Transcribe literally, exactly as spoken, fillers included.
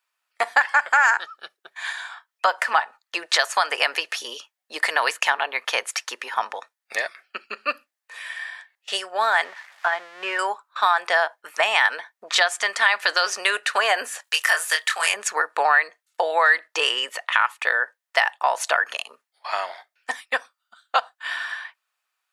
But come on, you just won the M V P. You can always count on your kids to keep you humble. Yeah. He won a new Honda van just in time for those new twins because the twins were born four days after that All-Star game. Wow. I know.